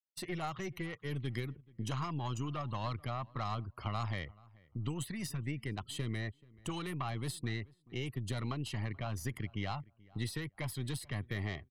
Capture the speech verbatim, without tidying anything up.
اس علاقے کے ارد گرد جہاں موجودہ دور کا پراگ کھڑا ہے، دوسری صدی کے نقشے میں ٹولےمائیوس نے ایک جرمن شہر کا ذکر کیا جسے کسرجس کہتے ہیں۔